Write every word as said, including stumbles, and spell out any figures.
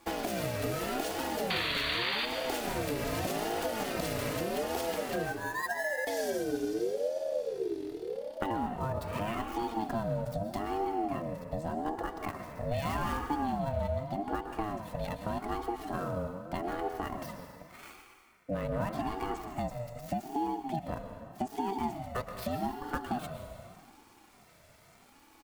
Mein heutiger Gast ist Cecile Pieper. Cecile ist aktive Hockeyspielerin.